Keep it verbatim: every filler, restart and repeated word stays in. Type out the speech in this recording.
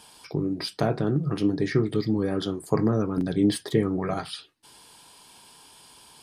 Constaten els mateixos dos models en forma de banderins triangulars.